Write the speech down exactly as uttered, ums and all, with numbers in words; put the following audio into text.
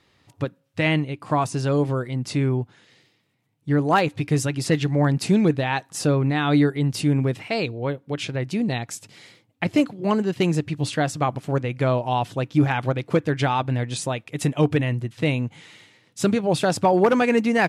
but then it crosses over into your life because, like you said, you're more in tune with that. So now you're in tune with, hey, what what should I do next? I think one of the things that people stress about before they go off, like you have, where they quit their job and they're just like, it's an open-ended thing. Some people will stress about, well, what am I going to do next?